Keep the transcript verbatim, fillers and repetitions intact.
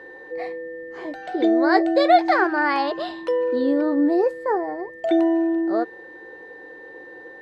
決まってるじゃない。夢さ。